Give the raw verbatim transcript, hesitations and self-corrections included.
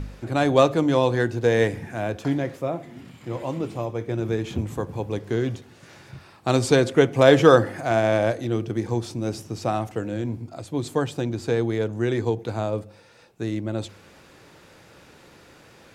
Can I welcome you all here today uh, to NICFA, you know, on the topic Innovation for Public Good. And as I say, it's a great pleasure, uh, you know, to be hosting this this afternoon. I suppose first thing to say, we had really hoped to have the Minister